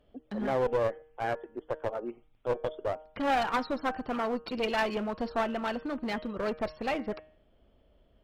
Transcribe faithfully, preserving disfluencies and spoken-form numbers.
እና ወደ ሀያ ስድስት አካባቢ ተወስዷል። ከአሶሳ ከተማ ውጪ ሌላ የሞተ ሰው አለ ማለት ነው? ምክንያቱም ሮይተርስ ላይ